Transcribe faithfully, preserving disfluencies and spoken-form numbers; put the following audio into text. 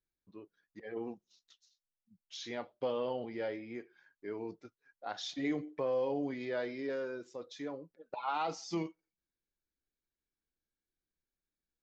e aí eu tinha pão, e aí eu achei um pão, e aí eh, só tinha um pedaço.